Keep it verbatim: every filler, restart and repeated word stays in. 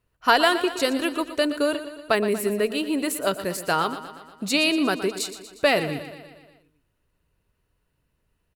حالانٛکہِ چنٛدرٛگُپتن کٔر پنٛنہِ زِنٛدگی ہِنٛدِس ٲخرس تام جین متٕچ پیروی۔